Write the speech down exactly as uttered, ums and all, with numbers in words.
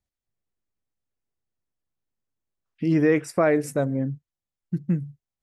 Y de X-Files también.